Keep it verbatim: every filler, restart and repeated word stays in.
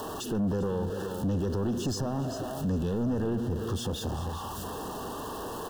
하시던 대로 내게 돌이키사 내게 은혜를 베푸소서.